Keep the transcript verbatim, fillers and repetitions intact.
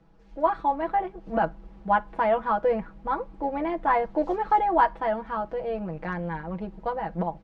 ว่าเขาไม่ค่อยได้แบบวัดไซส์รองเท้าตัวเองมั้งกูไม่แน่ใจกูก็ไม่ค่อยได้วัดไซส์รองเท้าตัวเองเหมือนกันนะบางทีกูก็แบบบอก